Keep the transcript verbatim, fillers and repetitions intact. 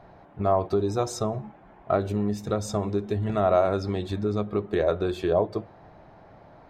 Na autorização, a administração determinará as medidas apropriadas de autoproteção